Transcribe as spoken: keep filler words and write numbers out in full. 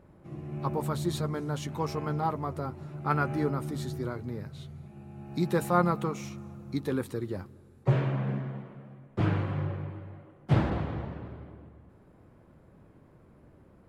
Αποφασίσαμε να σηκώσουμε άρματα αναντίον αυτής της τυραγνίας. Είτε θάνατος, είτε ελευθεριά.